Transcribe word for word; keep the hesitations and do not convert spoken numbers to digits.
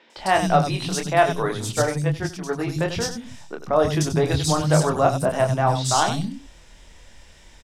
ten of each of the categories, from starting pitcher to relief pitcher, probably two of the biggest ones that were left that have now signed.